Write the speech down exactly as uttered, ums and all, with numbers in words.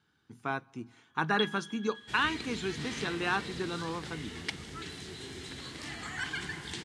Infatti, a dare fastidio anche ai suoi stessi alleati della nuova famiglia.